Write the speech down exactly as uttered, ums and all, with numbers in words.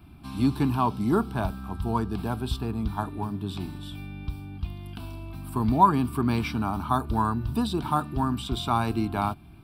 you can help your pet avoid the devastating heartworm disease. For more information on heartworm, visit heartworm society dot org.